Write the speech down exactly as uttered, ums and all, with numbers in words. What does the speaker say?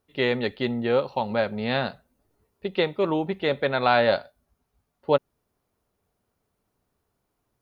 เกมอย่ากินเยอะของแบบเนี้ยพี่เกมก็รู้พี่เกมเป็นอะไรอ่ะทวน